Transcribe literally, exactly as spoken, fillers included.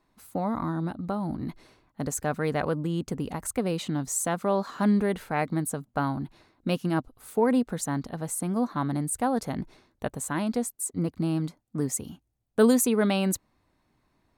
forearm bone, a discovery that would lead to the excavation of several hundred fragments of bone, making up forty percent of a single hominin skeleton that the scientists nicknamed Lucy. The Lucy remains